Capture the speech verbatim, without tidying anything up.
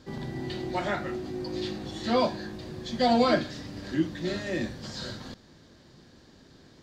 What happened? She got, she got away. Who cares?